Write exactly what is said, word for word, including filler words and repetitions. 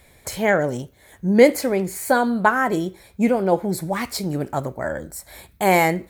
mentoring somebody, you don't know who's watching you, in other words. And